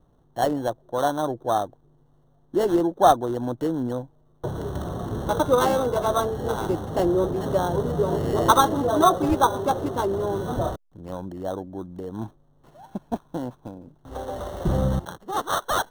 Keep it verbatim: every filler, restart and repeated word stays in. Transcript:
tayinza kukola na Lukwago ye ye Lukwago ye mutenyo akati wayo ngaba bantu kitanyombi da abantu no kuyiga kupita nyombi nyombi ya luguddemu